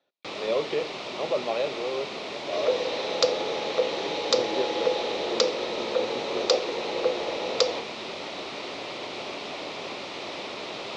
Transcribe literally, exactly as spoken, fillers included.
Mais ok. Non, bah le mariage, ouais, ouais. Ah, ouais.